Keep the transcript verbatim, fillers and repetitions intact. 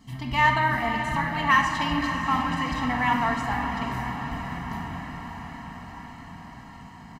together, and it certainly has changed the conversation around our subject.